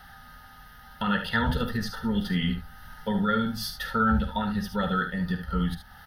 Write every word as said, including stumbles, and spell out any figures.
On account of his cruelty, Orodes turned on his brother and deposed him.